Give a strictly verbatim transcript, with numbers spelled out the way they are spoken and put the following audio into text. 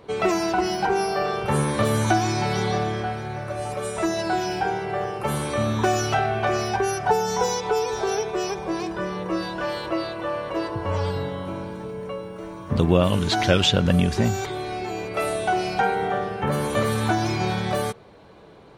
The world is closer than you think.